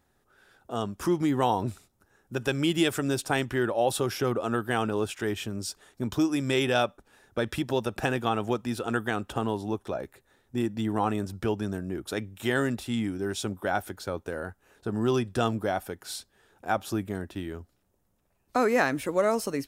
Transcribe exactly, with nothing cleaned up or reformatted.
um, prove me wrong, that the media from this time period also showed underground illustrations completely made up by people at the Pentagon of what these underground tunnels looked like, the, the Iranians building their nukes. I guarantee you there's some graphics out there, some really dumb graphics. Absolutely guarantee you. Oh, yeah, I'm sure. What else are these